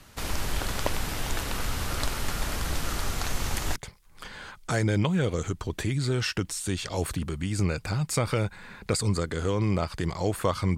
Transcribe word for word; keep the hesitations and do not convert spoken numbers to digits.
Eine neuere Hypothese stützt sich auf die bewiesene Tatsache, dass unser Gehirn nach dem Aufwachen